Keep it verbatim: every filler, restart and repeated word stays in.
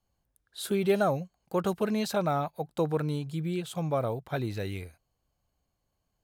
स्वीडेनआव गथ'फोरनि साना अक्टबरनि गिबि समबाराव फालि जायो।